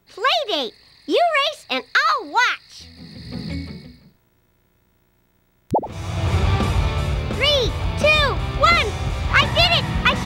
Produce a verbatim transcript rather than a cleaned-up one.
Playdate. You race and I'll watch. Three, two, one. I did it! I